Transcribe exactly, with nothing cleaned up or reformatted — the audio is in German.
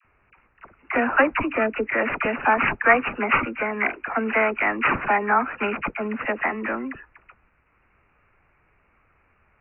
Der heutige Begriff der fast gleichmäßigen Konvergenz war noch nicht in Verwendung.